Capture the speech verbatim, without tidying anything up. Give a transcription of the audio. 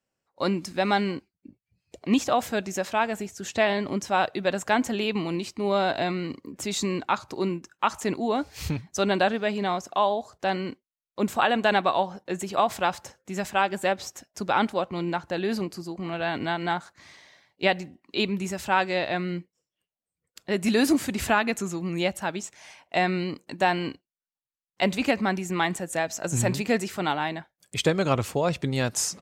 Und wenn man nicht aufhört, diese Frage sich zu stellen, und zwar über das ganze Leben und nicht nur ähm, zwischen acht und achtzehn Uhr, hm. sondern darüber hinaus auch, dann und vor allem dann aber auch sich aufrafft, diese Frage selbst zu beantworten und nach der Lösung zu suchen oder na, nach, ja, die, eben diese Frage, ähm, die Lösung für die Frage zu suchen, jetzt habe ich es, ähm, dann entwickelt man diesen Mindset selbst. Also mhm. es entwickelt sich von alleine. Ich stelle mir gerade vor, ich bin jetzt